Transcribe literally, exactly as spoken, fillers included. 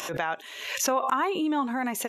about. So I emailed her and I said,